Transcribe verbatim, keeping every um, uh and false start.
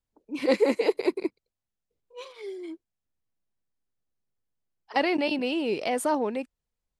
अरे नहीं नहीं, ऐसा होने